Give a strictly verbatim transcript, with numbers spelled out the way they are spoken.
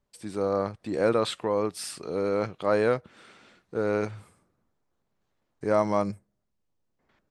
dieser, die Elder Scrolls äh, Reihe. Äh, ja, Mann.